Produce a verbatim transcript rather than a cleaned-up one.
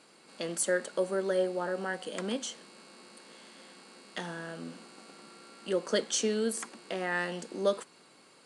insert overlay watermark image. Um, you'll click choose and look